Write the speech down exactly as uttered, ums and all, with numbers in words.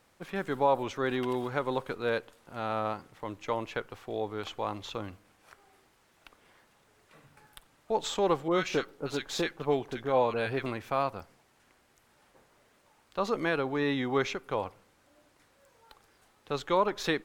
If you have your Bibles ready, we'll have a look at that uh, from John chapter four, verse one soon. What sort of worship is acceptable to God, our Heavenly Father? Does it matter where you worship God? Does God accept